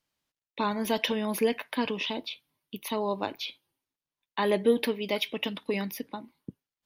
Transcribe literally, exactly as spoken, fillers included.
"Pan zaczął ją zlekka ruszać i całować, ale był to widać początkujący pan."